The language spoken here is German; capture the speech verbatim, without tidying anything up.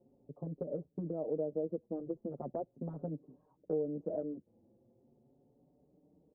kommt der echt wieder oder soll ich jetzt mal ein bisschen Rabatt machen? Und ähm,